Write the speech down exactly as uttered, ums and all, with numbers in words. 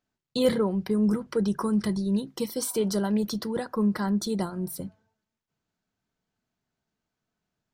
Irrompe un gruppo di contadini che festeggia la mietitura con canti e danze.